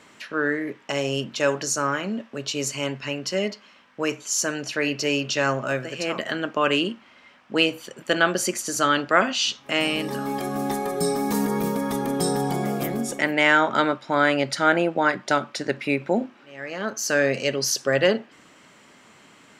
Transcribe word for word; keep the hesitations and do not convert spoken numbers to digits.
through a gel design which is hand painted with some three D gel over the, the head top. And the body with the number six design brush, and and now I'm applying a tiny white dot to the pupil area so it'll spread it.